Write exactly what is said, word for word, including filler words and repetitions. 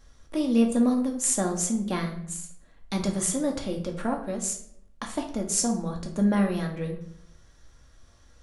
They lived among themselves in gangs, and to facilitate their progress, affected somewhat of the merry-andering.